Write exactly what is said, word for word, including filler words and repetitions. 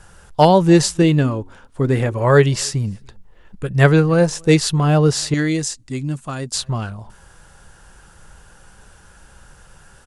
All this they know, for they have already seen it. But nevertheless they smile a serious, dignified smile.